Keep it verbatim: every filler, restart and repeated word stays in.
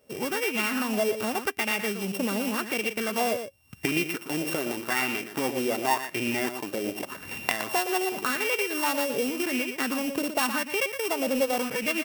உதவி வாகனங்கள் அனுப்பப்படாது என்று மைனா தெரிவித்துள்ளது. தங்களின் அனுமதி இல்லாமல் எங்கிருந்தும் அதுவும் குறிப்பாக திருச்சியிடமிருந்து வரும் உதவி